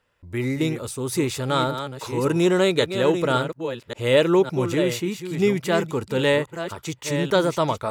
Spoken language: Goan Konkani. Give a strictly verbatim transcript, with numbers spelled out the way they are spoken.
बिल्डींग असोसिएशनान खर निर्णय घेतल्या उपरांत हेर लोक म्हजेविशीं कितें विचार करतले हाची चिंता जाता म्हाका.